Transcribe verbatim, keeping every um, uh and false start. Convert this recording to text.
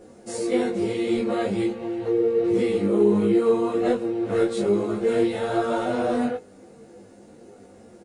धीमहि धियो यो न प्रचोदयात्।